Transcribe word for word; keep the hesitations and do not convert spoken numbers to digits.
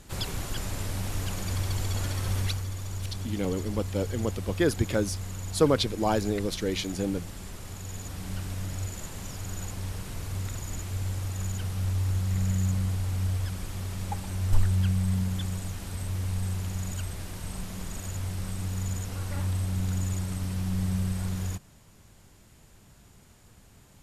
you know, in, in what the in what the book is, because so much of it lies in the illustrations and the